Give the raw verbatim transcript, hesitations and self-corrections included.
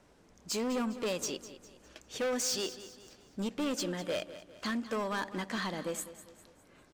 じゅうよんページ、表紙にページまで担当は中原です。